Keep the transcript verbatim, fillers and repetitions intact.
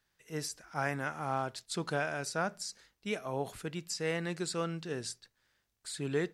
ist eine Art Zuckerersatz, die auch für die Zähne gesund ist. Xylit